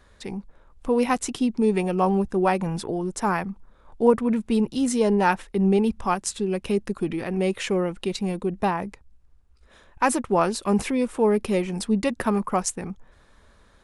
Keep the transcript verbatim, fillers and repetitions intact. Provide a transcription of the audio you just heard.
for we had to keep moving along with the wagons all the time, or it would have been easy enough in many parts to locate the kudu and make sure of getting a good bag. As it was, on three or four occasions we did come across them,